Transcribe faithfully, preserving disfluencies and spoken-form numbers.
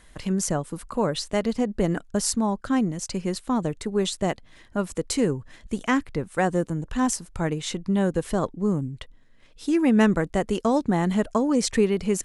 himself, of course, that it had been a small kindness to his father to wish that, of the two, the active rather than the passive party should know the felt wound. He remembered that the old man had always treated his